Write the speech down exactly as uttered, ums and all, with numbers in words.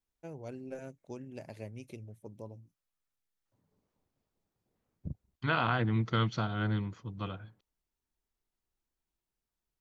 ولا كل أغانيك المفضلة؟ لا عادي، ممكن امسح اغاني المفضله عادي.